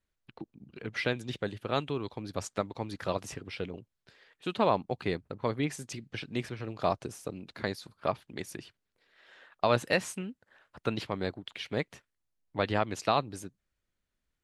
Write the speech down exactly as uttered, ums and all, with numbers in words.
Gu- Bestellen Sie nicht bei Lieferando, dann bekommen Sie was, dann bekommen Sie gratis Ihre Bestellung. Ich so, tamam, okay, dann bekomme ich wenigstens die Best- nächste Bestellung gratis, dann kann ich es so verkraften mäßig. Aber das Essen hat dann nicht mal mehr gut geschmeckt, weil die haben jetzt Ladenbesitz.